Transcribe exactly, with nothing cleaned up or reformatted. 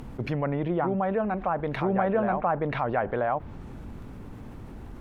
พิมพ์วันนี้หรือยังรู้ไหมเรื่องนั้นกลายเป็นข่าวรู้ไหมเรื่องนั้นกลายเป็นข่าวใหญ่ไปแล้ว